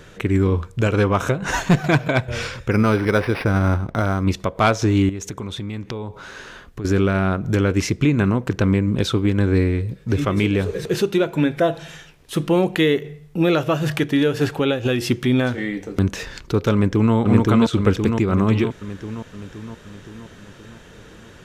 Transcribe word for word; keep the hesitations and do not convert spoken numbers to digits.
querido dar de baja. Pero no, es gracias a, a mis papás y este conocimiento pues de la, de la disciplina, ¿no? Que también eso viene de, de sí, familia. Eso, eso te iba a comentar. Supongo que una de las bases que te dio esa escuela es la disciplina. Sí, totalmente. Totalmente. Uno, uno cambia su perspectiva, ¿no? Yo...